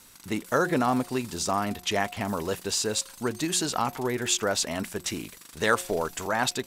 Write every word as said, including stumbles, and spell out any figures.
The ergonomically designed jackhammer lift assist reduces operator stress and fatigue, therefore drastically